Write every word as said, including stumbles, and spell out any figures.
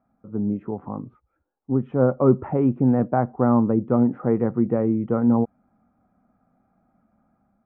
of the mutual funds, which are opaque in their background. They don't trade every day. You don't know